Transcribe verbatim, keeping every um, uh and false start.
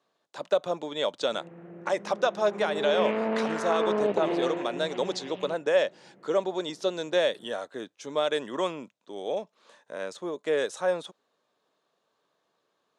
답답한 부분이 없잖아. 아니 답답한 게 아니라요. 감사하고 대타하면서 여러분 만나는 게 너무 즐겁곤 한데 그런 부분이 있었는데 야, 그 주말엔 요런 또 소개 사연 소